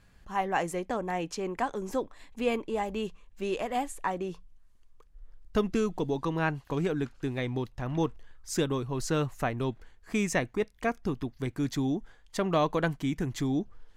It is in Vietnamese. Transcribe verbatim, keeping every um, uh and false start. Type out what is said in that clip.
hai loại giấy tờ này trên các ứng dụng vê en e i đê, vê ét ét i đê. Thông tư của Bộ Công an có hiệu lực từ ngày một tháng một, sửa đổi hồ sơ phải nộp khi giải quyết các thủ tục về cư trú, trong đó có đăng ký thường trú.